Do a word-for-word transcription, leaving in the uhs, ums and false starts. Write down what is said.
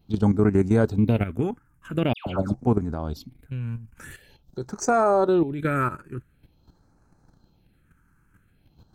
이 정도를 얘기해야 된다라고 하더라라는 속보들이 나와 있습니다. 음, 그 특사를 우리가